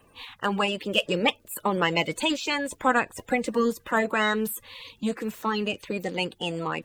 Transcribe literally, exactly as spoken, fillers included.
and where you can get your mitts on my meditations, products, printables, programs. You can find it through the link in my